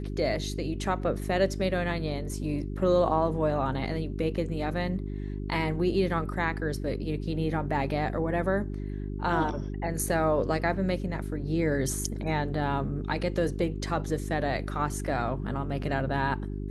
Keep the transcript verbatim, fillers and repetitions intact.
dish that you chop up feta, tomato, and onions. You put a little olive oil on it, and then you bake it in the oven. And we eat it on crackers, but you, you can eat it on baguette or whatever. Um, and so, like, I've been making that for years, and um, I get those big tubs of feta at Costco, and I'll make it out of that.